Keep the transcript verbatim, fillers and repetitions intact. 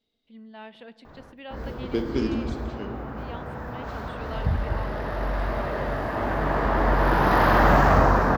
Filmler açıkçası biraz da geleceği yansıtmaya çalışıyorlar gibi algıladım.